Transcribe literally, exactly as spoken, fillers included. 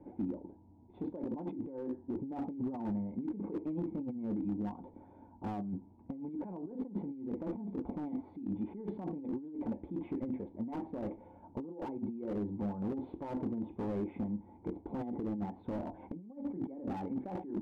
field. It's just like a bunch of dirt with nothing growing in it. You can put anything in there that you want. Um, and when you kind of listen to music, that tends to plant seeds. You hear something that really kind of piques your interest, and that's like a little idea is born, a little spark of inspiration gets planted in that soil. And you might forget about it. In fact, your